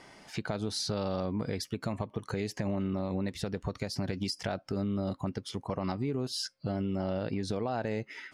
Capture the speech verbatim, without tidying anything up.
fi cazul să explicăm faptul că este un, un episod de podcast înregistrat în contextul coronavirus, în izolare,